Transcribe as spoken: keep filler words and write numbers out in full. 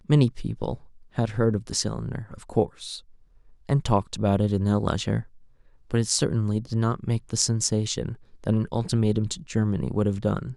Many people had heard of the cylinder, of course, and talked about it in their leisure, but it certainly did not make the sensation that an ultimatum to Germany would have done.